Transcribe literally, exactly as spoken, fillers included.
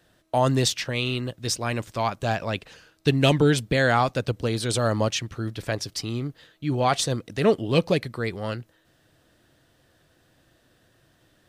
on this train, this line of thought that like the numbers bear out that the Blazers are a much improved defensive team. You watch them, they don't look like a great one.